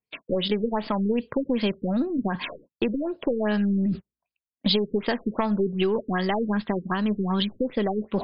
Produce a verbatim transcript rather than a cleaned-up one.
Euh, je les ai rassemblés pour y répondre. Et donc, euh, j'ai fait ça sous forme d'audio, un live Instagram, et j'ai enregistré ce live pour